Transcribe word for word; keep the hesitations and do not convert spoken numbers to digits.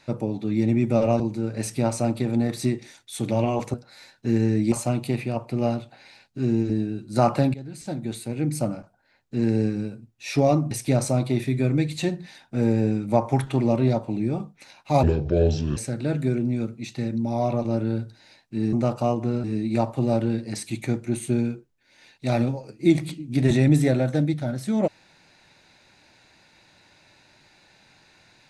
oldu. Yeni bir baraj oldu. Eski Hasankeyf'in hepsi sular altı. Ee, yeni Hasankeyf yaptılar. Ee, zaten gelirsen gösteririm sana. Ee, şu an eski Hasankeyf'i görmek için e, vapur turları yapılıyor. Hala bazı eserler görünüyor. İşte mağaraları, e, da kaldı, e, yapıları, eski köprüsü. Yani o ilk gideceğimiz yerlerden bir tanesi orası.